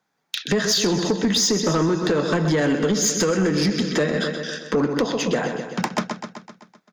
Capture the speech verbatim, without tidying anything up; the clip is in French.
Version propulsée par un moteur radial Bristol Jupiter pour le Portugal.